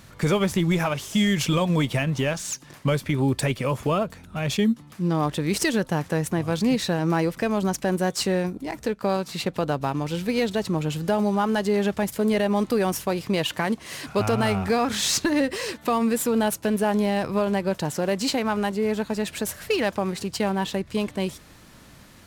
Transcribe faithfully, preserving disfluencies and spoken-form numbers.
Because obviously we have a huge long weekend, yes? Most people take it off work, I assume? No oczywiście, że tak, to jest najważniejsze. Majówkę można spędzać jak tylko ci się podoba. Możesz wyjeżdżać, możesz w domu. Mam nadzieję, że państwo nie remontują swoich mieszkań, bo to A. najgorszy pomysł na spędzanie wolnego czasu. Ale dzisiaj mam nadzieję, że chociaż przez chwilę pomyślicie o naszej pięknej